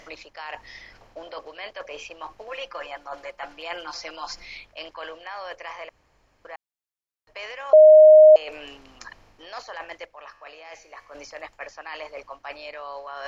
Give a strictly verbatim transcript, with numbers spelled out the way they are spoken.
publicar un documento que hicimos público y en donde también nos hemos encolumnado detrás de la figura de Pedro, eh, no solamente por las cualidades y las condiciones personales del compañero Guado